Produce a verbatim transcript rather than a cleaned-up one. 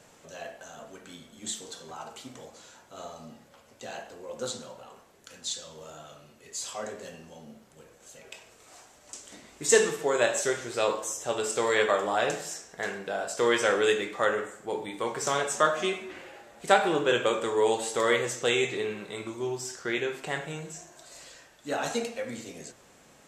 that uh, would be useful to a lot of people um, that the world doesn't know about. And so um, it's harder than one would think. You said before that search results tell the story of our lives, and uh, stories are a really big part of what we focus on at Sparksheet. Can you talk a little bit about the role story has played in, in Google's creative campaigns? Yeah, I think everything is